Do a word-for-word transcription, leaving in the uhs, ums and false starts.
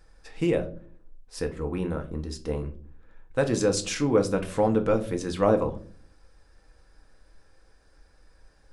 "Here," said Rowena in disdain. "That is as true as that Front de Bœuf is his rival."